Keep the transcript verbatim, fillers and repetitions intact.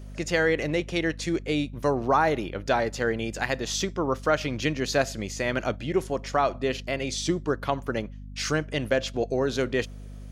pescatarian, and they cater to a variety of dietary needs. I had this super refreshing ginger sesame salmon, a beautiful trout dish, and a super comforting shrimp and vegetable orzo dish.